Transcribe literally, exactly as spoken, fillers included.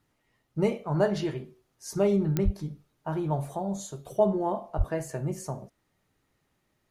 Né en Algérie, Smaïn Mekki arrive en France trois mois après sa naissance.